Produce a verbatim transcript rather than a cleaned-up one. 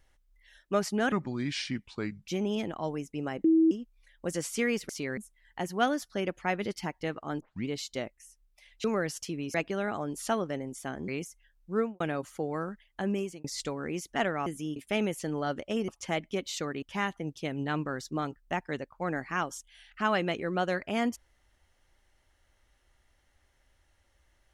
Most notably, she played Ginny in Always Be My Baby, was a series series, as well as played a private detective on Swedish Dicks. Numerous T V regular on Sullivan and Sons, Room one oh four, Amazing Stories, Better Off Z, Famous in Love, Edith, Ted, Get Shorty, Kath and Kim, Numbers, Monk, Becker, The Corner House, How I Met Your Mother, and